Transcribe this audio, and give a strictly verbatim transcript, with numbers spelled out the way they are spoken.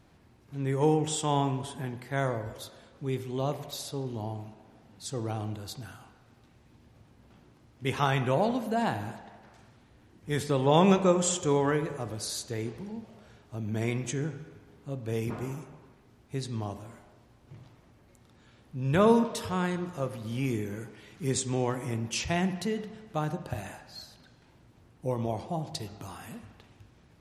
And the old songs and carols we've loved so long surround us now. Behind all of that is the long-ago story of a stable, a manger, a baby, his mother. No time of year is more enchanted by the past or more haunted by it